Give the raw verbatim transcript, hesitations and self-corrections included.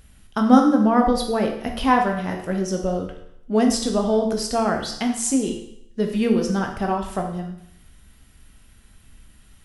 Among the marbles white a cavern had for his abode, whence to behold the stars, and see, the view was not cut off from him.